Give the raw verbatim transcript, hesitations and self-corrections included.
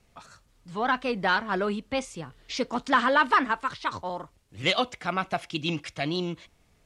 דבורה קידר הלא היא פסיה, שקוטלה הלבן הפך שחור. ועוד כמה תפקידים קטנים